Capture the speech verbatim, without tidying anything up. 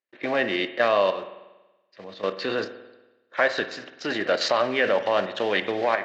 因为你要怎么说，就是开始自自己的商业的话，你作为一个外